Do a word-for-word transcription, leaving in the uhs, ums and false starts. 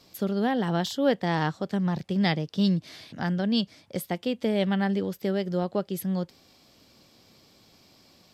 Zurdua Labasu eta J. Martinarekin. Andoni, ez dakit emanaldi guzti hauek doakoak izango